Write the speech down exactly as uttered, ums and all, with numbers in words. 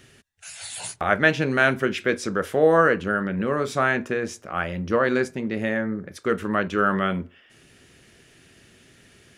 I've mentioned Manfred Spitzer before, a German neuroscientist. I enjoy listening to him. It's good for my German.